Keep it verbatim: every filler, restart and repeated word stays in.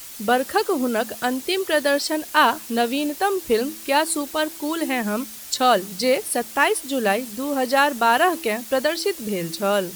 बरखक हुनक अन्तिम प्रदर्शन आ नवीनतम फिल्म क्या सुपर कूल हैं हम छल जे सत्ताइस जुलाई दू हजार बारह केँ प्रदर्शित भेल छल।